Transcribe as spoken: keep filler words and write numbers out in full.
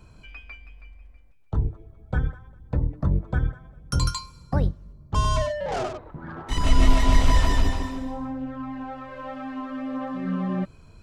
Uy.